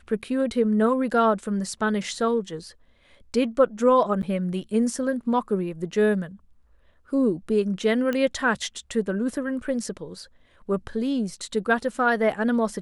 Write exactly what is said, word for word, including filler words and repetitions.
procured him no regard from the Spanish soldiers, did but draw on him the insolent mockery of the German, who, being generally attached to the Lutheran principles, were pleased to gratify their animosity